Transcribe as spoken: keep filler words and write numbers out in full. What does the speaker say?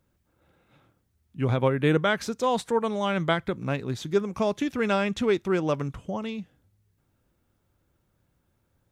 You'll have all your data back, so it's all stored on the line and backed up nightly. So give them a call, two three nine, two eight three, one one two zero.